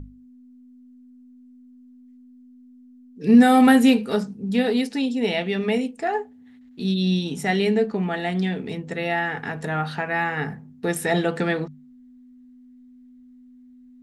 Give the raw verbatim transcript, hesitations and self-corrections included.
No, más bien, os- yo, yo estoy en ingeniería biomédica y saliendo como al año entré a, a trabajar a, pues, en lo que me